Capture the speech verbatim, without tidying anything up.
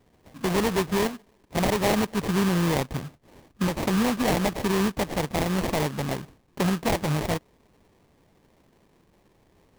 तो बोले देखिए हमारे गांव में कुछ भी नहीं हुआ था, नक्सलियों की आमद शुरू हुई तब सरकार ने सड़क बनाई, तो हम क्या कहें सर?